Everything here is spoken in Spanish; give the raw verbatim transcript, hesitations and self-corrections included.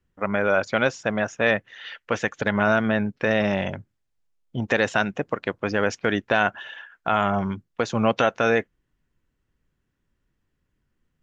remediaciones se me hace pues extremadamente interesante porque pues ya ves que ahorita am, pues uno trata de